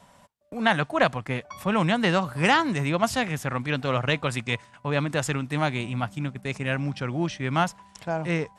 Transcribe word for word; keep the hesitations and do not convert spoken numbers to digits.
una locura porque fue la unión de dos grandes. Digo, más allá de que se rompieron todos los récords y que obviamente va a ser un tema que imagino que te debe generar mucho orgullo y demás. Claro. Eh,